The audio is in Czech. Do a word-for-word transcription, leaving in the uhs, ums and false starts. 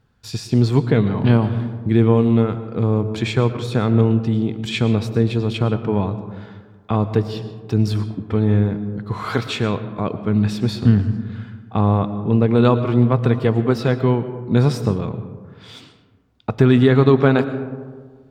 s tím zvukem, jo. jo. Kdy on uh, přišel prostě Unknown T, přišel na stage a začal rapovat. A teď ten zvuk úplně jako chrčel a úplně nesmysl. Mm. A on takhle dal první dva tracky a vůbec se jako nezastavil. A ty lidi jako to úplně ne...